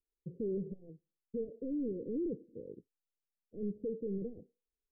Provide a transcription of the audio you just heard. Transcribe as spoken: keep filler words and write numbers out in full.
who have, who are in your industry and taking it up.